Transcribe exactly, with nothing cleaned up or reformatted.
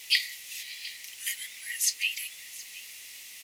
Lemon breastfeeding.